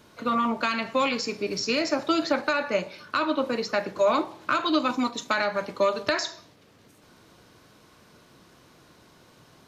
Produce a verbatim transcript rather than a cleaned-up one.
των όνου κάνε όλες οι υπηρεσίες. Αυτό εξαρτάται από το περιστατικό, από το βαθμό της παραβατικότητας